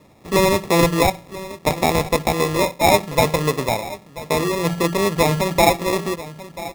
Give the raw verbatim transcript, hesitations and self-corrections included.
मैंने छोड़ दिया करना नहीं करता नहीं है एज बेटर में गुजारा। चलिए मिस्टेकली जॉनसन टैग मेरी